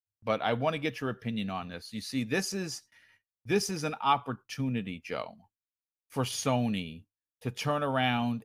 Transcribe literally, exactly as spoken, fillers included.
but I want to get your opinion on this. You see, this is this is an opportunity, Joe, for Sony to turn around